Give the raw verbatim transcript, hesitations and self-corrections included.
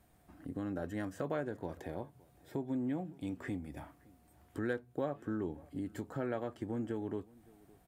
이거는 나중에 한번 써봐야 될 것 같아요. 소분용 잉크입니다. 블랙과 블루 이 두 컬러가 기본적으로